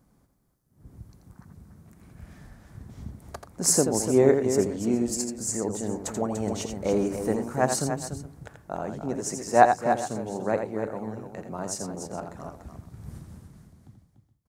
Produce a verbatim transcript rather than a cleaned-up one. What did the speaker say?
The symbol here is a used Zildjian twenty inch A thin craft symbol. Uh, you can get this exact craft symbol right here only at my symbol dot com.